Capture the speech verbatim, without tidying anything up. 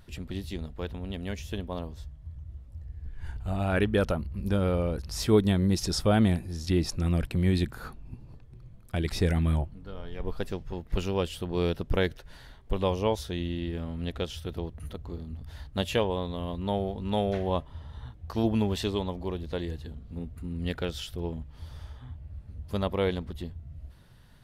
Очень позитивно, поэтому не, мне очень сегодня понравилось. А, ребята, да, сегодня вместе с вами здесь на Норки Мьюзик Алексей Ромео. Да, я бы хотел пожелать, чтобы этот проект продолжался, и мне кажется, что это вот такое начало нового, нового клубного сезона в городе Тольятти. Ну, мне кажется, что вы на правильном пути.